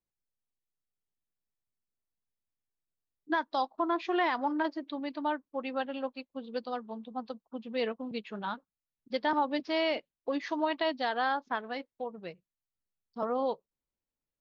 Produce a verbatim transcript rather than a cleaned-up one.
না, তখন আসলে এমন না যে তুমি তোমার পরিবারের লোকে খুঁজবে, তোমার বন্ধু বান্ধব খুঁজবে, এরকম কিছু না। যেটা হবে যে ওই সময়টায় যারা সার্ভাইভ করবে, ধরো